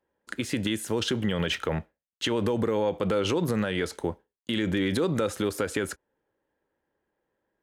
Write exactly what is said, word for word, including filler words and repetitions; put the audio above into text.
и сидеть с волшебненочком. Чего доброго подожжет занавеску или доведет до слез соседскую.